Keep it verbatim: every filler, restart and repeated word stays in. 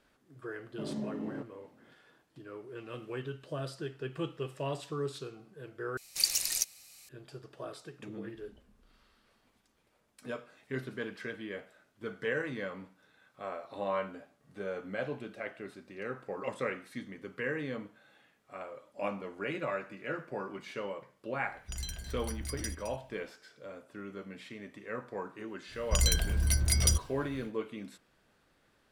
gram disc by Wham-O, you know, in unweighted plastic. They put the phosphorus and, and barium into the plastic to mm-hmm. weight it. Yep. Here's a bit of trivia. The barium uh, on the metal detectors at the airport, oh sorry, excuse me, the barium uh, on the radar at the airport would show up black. So when you put your golf discs uh, through the machine at the airport, it would show up as this accordion looking